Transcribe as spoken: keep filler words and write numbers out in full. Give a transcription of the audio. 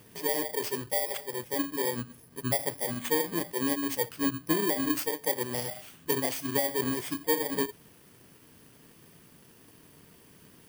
representadas, por ejemplo, en, en Baja California, tenemos aquí en Tula, muy cerca de la, de la Ciudad de México, donde